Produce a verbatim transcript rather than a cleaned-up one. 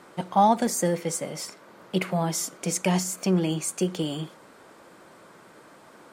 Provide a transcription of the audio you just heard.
all the surfaces. It was disgustingly sticky.